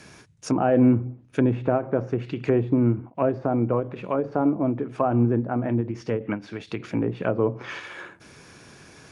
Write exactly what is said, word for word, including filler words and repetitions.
Zum einen finde ich stark, dass sich die Kirchen äußern, deutlich äußern und vor allem sind am Ende die Statements wichtig, finde ich. Also